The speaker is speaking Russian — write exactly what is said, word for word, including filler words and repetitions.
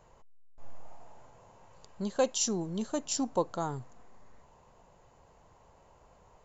не хочу не хочу пока